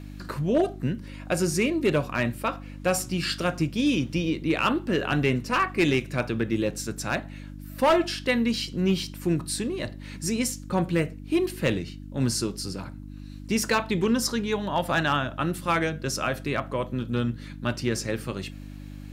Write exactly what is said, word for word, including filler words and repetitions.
Quoten, also sehen wir doch einfach, dass die Strategie, die die Ampel an den Tag gelegt hat über die letzte Zeit, vollständig nicht funktioniert. Sie ist komplett hinfällig, um es so zu sagen. Dies gab die Bundesregierung auf eine Anfrage des AfD-Abgeordneten Matthias Helfferich